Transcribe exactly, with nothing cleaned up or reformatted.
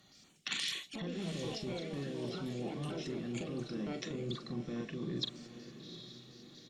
Its fare is more hearty and prosaic, tales compared to its